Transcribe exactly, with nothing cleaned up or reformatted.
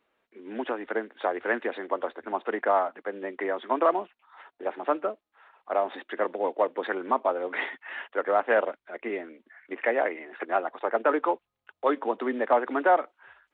muchas diferen- o sea, diferencias en cuanto a la estación atmosférica, depende en qué día nos encontramos, de la Semana Santa. Ahora vamos a explicar un poco cuál puede ser el mapa de lo que, de lo que va a hacer aquí en Vizcaya y en general en la costa del Cantábrico. Hoy, como tú bien acabas de comentar,